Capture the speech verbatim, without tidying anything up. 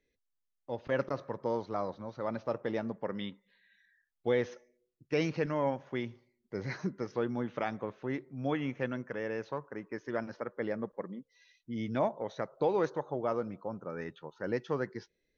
Ofertas por todos lados, ¿no? Se van a estar peleando por mí. Pues, qué ingenuo fui. Te, te soy muy franco, fui muy ingenuo en creer eso, creí que se iban a estar peleando por mí y no, o sea, todo esto ha jugado en mi contra, de hecho, o sea, el hecho de que